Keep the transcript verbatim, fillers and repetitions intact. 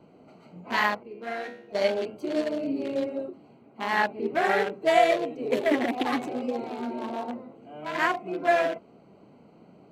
Happy birthday to you. Happy birthday, dear Auntie. Happy birthday.